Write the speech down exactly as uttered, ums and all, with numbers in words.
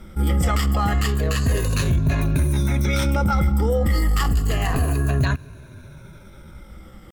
Need somebody else with me. You dream about going up there, but not